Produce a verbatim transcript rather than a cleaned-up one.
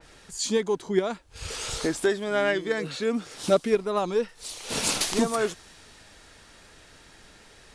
Z śniegu od chuja. Jesteśmy na największym. Napierdalamy. Nie ma już